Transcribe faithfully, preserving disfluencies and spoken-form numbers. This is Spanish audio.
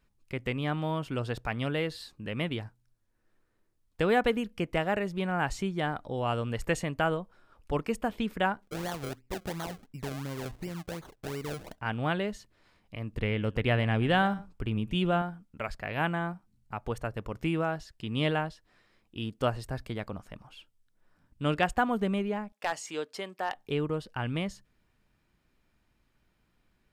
que teníamos los españoles de media. Te voy a pedir que te agarres bien a la silla o a donde estés sentado, porque esta cifra era de poco más de novecientos euros anuales entre lotería de Navidad, primitiva, rasca y gana, apuestas deportivas, quinielas y todas estas que ya conocemos. Nos gastamos de media casi ochenta euros al mes